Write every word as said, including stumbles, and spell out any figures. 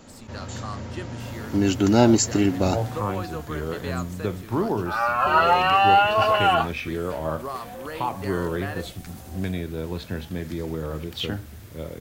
Между нами стрельба. All kinds of beer, and the brewers who are participating this year are Hop Brewery, that many of the listeners may be aware of. It's sure. a, uh,